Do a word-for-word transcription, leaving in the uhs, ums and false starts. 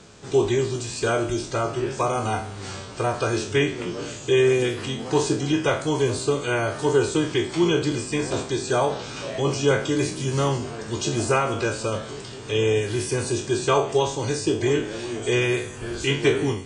Poder Judiciário do Estado do Paraná. Trata a respeito é, que possibilita a convenção, a conversão em pecúnia de licença especial, onde aqueles que não utilizaram dessa é, licença especial possam receber é, em pecúnia.